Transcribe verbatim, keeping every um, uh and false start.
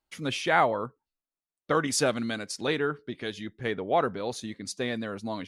from the shower thirty-seven minutes later because you pay the water bill, so you can stay in there as long as